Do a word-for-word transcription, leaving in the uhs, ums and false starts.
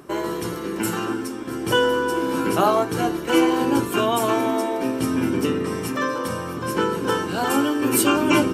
On the telephone, out on the telephone.